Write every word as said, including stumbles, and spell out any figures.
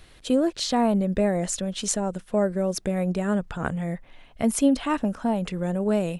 She looked shy and embarrassed when she saw the four girls bearing down upon her, and seemed half inclined to run away.